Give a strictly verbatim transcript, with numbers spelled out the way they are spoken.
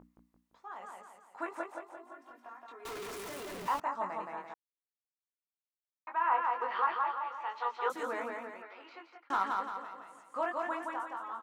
Plus, quit for factory ethical manufacturing. Bags with high essentials you'll be wearing for vacations to come. Go to Quince dot com.